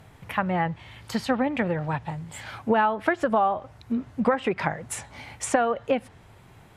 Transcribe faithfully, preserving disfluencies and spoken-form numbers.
come in to surrender their weapons? Well, first of all, grocery carts. So if